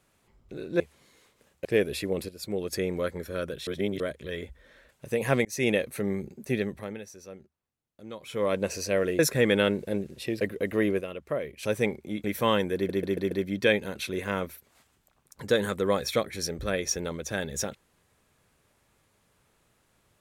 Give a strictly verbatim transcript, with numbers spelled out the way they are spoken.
clear that she wanted a smaller team working for her, that she was union directly. I think having seen it from two different prime ministers, I'm I'm not sure I'd necessarily this came in and, and she was agree with that approach. I think you find that if, if, if, if you don't actually have don't have the right structures in place in number ten, it's actually